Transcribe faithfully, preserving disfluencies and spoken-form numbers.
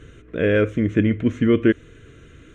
é, assim, seria impossível ter